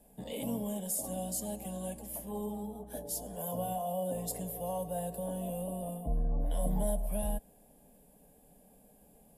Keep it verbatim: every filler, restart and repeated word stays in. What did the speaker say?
Even when the stars acting like a fool, somehow I always can fall back on you. Know my pride.